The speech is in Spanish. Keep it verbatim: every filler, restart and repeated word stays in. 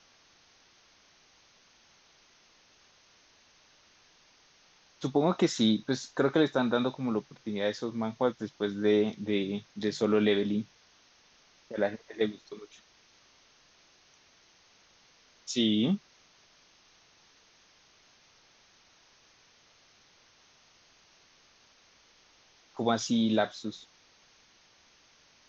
Supongo que sí, pues creo que le están dando como la oportunidad a esos manhwas después de, de, de Solo Leveling, que a la gente le gustó mucho. Sí, como así lapsus.